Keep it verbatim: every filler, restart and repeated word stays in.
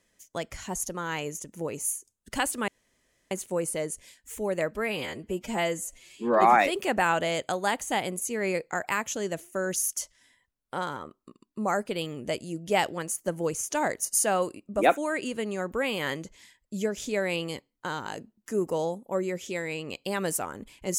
like customized voice, customized voices for their brand, because right. if you think about it, Alexa and Siri are actually the first um, marketing that you get once the voice starts. So before yep. even your brand, you're hearing uh, Google or you're hearing Amazon. And